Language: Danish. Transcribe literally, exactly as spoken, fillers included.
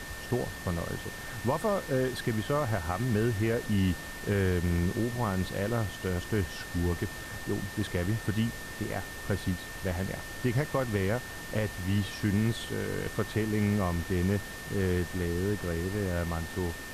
Stor fornøjelse. Hvorfor øh, skal vi så have ham med her i øh, operaens allerstørste skurke? Jo, det skal vi, fordi det er præcis, hvad han er. Det kan godt være, at vi synes, øh, fortællingen om denne øh, glade greve af Mantua